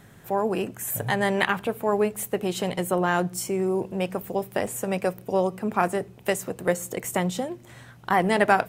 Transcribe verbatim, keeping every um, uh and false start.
four weeks. Okay. And then after four weeks, the patient is allowed to make a full fist, so make a full composite fist with wrist extension. Uh, and then about